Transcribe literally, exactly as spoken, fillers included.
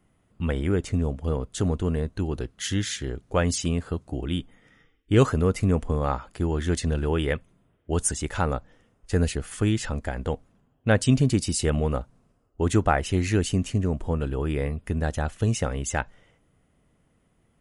每一位听众朋友这么多年对我的支持、关心和鼓励，也有很多听众朋友啊给我热情的留言，我仔细看了，真的是非常感动。那今天这期节目呢，我就把一些热心听众朋友的留言跟大家分享一下。